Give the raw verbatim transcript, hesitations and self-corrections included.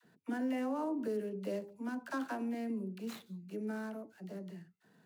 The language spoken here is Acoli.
Malewa obedo dek ma kaka me Mogadishu gimaro adada.